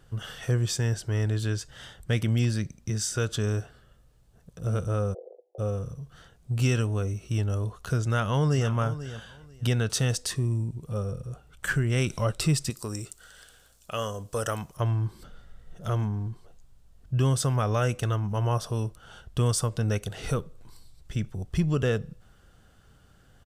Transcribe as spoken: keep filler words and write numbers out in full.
ever since, man. It's just making music is such a a, a, a getaway, you know, because not only am not I only, getting a chance to uh, create artistically, um, but I'm I'm I'm doing something I like, and I'm I'm also doing something that can help people, people that